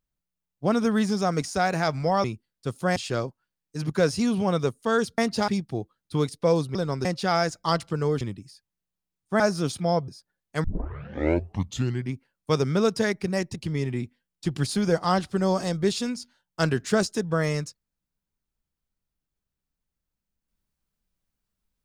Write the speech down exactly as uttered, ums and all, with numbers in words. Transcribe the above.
One of the reasons I'm excited to have Marley to franchise show is because he was one of the first franchise people to expose me on the franchise entrepreneur opportunities. Franchises are small business and opportunity for the military connected community to pursue their entrepreneurial ambitions under trusted brands